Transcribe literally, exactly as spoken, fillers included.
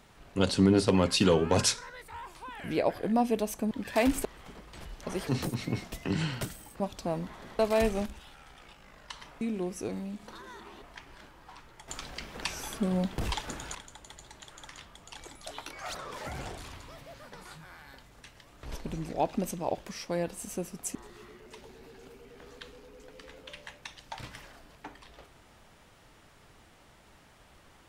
Na, zumindest haben wir ein Ziel erobert. Wie auch immer wir das in keinster... Was ich gemacht haben. Weise. Ziellos irgendwie. So. Das mit dem Warpen ist aber auch bescheuert. Das ist ja so ziel...